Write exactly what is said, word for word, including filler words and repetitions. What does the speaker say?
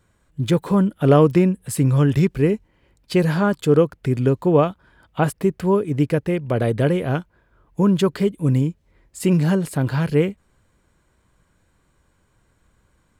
ᱡᱚᱠᱷᱚᱱ ᱟᱞᱟᱩᱫᱫᱤᱱ ᱥᱤᱝᱦᱚᱞ ᱰᱷᱤᱯ ᱨᱮ ᱪᱮᱨᱦᱟ ᱪᱚᱨᱚᱠ ᱛᱤᱨᱞᱟᱹ ᱠᱚᱣᱟᱜ ᱚᱥᱛᱷᱤᱛᱣ ᱤᱫᱤᱠᱟᱛᱮ ᱵᱟᱰᱟᱭ ᱫᱟᱲᱮᱭᱟᱜᱼᱟ, ᱩᱱ ᱡᱚᱠᱷᱮᱡ ᱩᱱᱤ ᱥᱤᱝᱦᱚᱞ ᱥᱟᱸᱜᱷᱟᱨ ᱨᱮ